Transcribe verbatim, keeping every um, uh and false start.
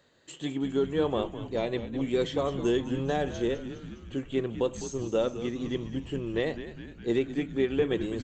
üstü gibi görünüyor ama yani bu yaşandığı günlerce Türkiye'nin batısında bir ilim bütününe elektrik verilemedi.